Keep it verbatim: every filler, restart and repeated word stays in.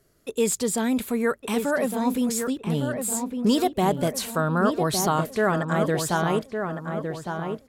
is designed for your ever-evolving sleep needs. Need a bed that's firmer or softer on either side?